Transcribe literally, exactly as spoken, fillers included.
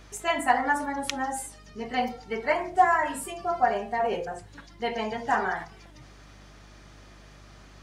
Salen más o menos unas de treinta y cinco a cuarenta arepas, depende del tamaño.